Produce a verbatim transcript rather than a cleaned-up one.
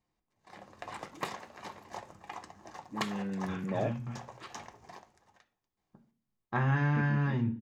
Mm, no. Ah,